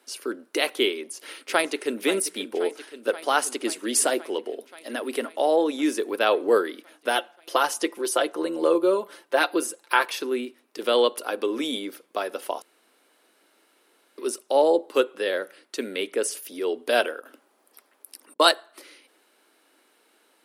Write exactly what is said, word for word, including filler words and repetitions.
for decades, trying to convince people that plastic is recyclable and that we can all use it without worry. That plastic recycling logo, that was actually developed, I believe, by the fossil. It was all put there to make us feel better. But